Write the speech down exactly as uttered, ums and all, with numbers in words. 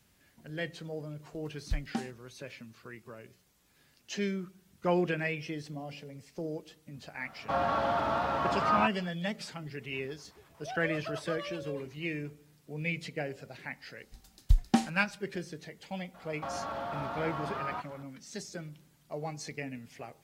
and led to more than a quarter century of recession-free growth. Two golden ages marshalling thought into action. But to thrive in the next hundred years, Australia's researchers, all of you, will need to go for the hat trick. And that's because the tectonic plates in the global economic system are once again in flux.